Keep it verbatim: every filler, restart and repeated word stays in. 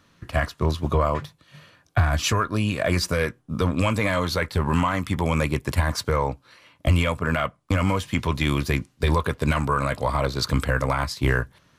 tax bills will go out uh, shortly. I guess the, the one thing I always like to remind people when they get the tax bill and you open it up, you know, most people do is they, they look at the number and like, well, how does this compare to last year?